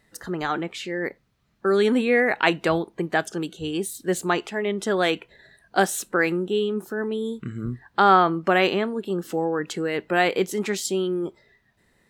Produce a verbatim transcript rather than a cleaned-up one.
it's coming out next year, early in the year. I don't think that's going to be the case. This might turn into like a spring game for me. Mm-hmm. Um, but I am looking forward to it. But I, it's interesting